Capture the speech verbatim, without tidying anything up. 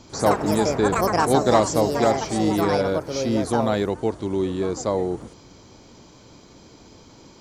sau cum este Ogra sau chiar și, și zona aeroportului sau